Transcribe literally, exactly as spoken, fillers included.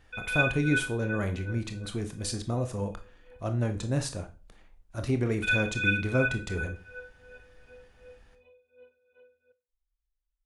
found her useful in arranging meetings with Missus Malethorpe, unknown to Nesta, and he believed her to be devoted to him.